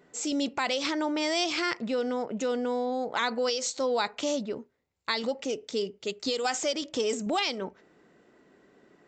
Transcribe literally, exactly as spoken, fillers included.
Si mi pareja no me deja, yo no, yo no hago esto o aquello, algo que, que, que quiero hacer y que es bueno.